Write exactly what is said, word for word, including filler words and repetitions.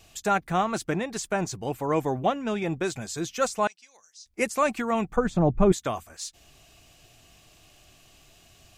Stamps dot com has been indispensable for over one million businesses just like yours. It's like your own personal post office.